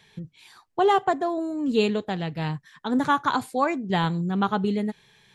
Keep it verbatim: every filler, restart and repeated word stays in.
wala pa daw yelo talaga. Ang nakaka-afford lang na makabili ng